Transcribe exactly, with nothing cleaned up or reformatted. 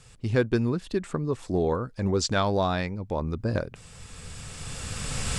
He had been lifted from the floor and was now lying upon the bed.